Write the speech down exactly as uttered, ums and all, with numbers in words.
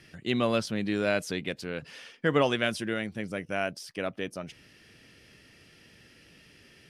email list when you do that. So you get to hear about all the events we're doing, things like that, get updates on